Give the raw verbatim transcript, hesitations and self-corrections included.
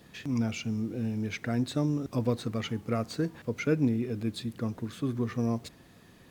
naszym mieszkańcom owoce Waszej pracy. W poprzedniej edycji konkursu zgłoszono